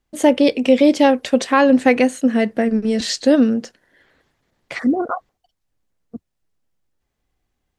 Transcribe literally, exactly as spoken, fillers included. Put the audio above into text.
Pizza ge gerät ja total in Vergessenheit bei mir, stimmt. Kann man auch.